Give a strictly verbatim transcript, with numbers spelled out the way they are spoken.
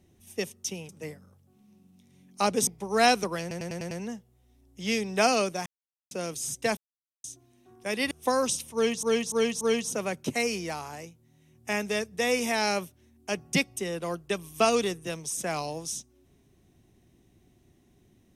fifteen there. Uh, brethren, you know the house of Stephanas, that it is first fruits, fruits, fruits, fruits of Achaia, and that they have addicted or devoted themselves